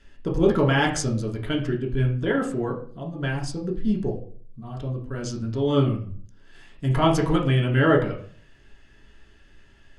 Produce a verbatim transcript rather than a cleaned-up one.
The political maxims of the country depend, therefore, on the mass of the people, not on the president alone. And consequently, in America,